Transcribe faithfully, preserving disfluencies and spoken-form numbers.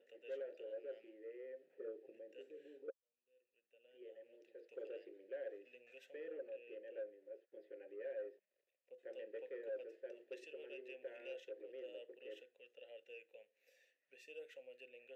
la todas así de, de documentos de Google tiene muchas cosas similares, pero no tiene las mismas funcionalidades. También de que vas a estar un poquito más limitada por lo mismo, porque